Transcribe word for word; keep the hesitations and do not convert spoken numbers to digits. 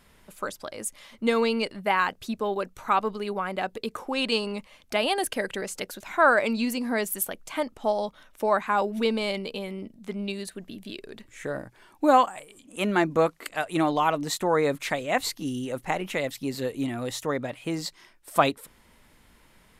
the first place, knowing that people would probably wind up equating Diana's characteristics with her and using her as this like tent pole for how women in the news would be viewed. Sure. Well, in my book, uh, you know, a lot of the story of Chayefsky, of Paddy Chayefsky, is a you know a story about his fight